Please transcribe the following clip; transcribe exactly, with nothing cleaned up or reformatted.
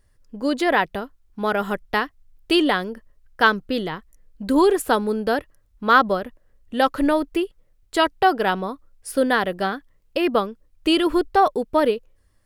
ଗୁଜରାଟ, ମରହଟ୍ଟା, ତିଲାଙ୍ଗ୍, କାମ୍ପିଲା, ଧୁର୍ ସମୁନ୍ଦର୍, ମାବର୍, ଲଖ୍‌ନୌତି, ଚଟ୍ଟଗ୍ରାମ, ସୁନାରଗାଁ ଏବଂ ତିର୍‌ହୁତ ଉପରେ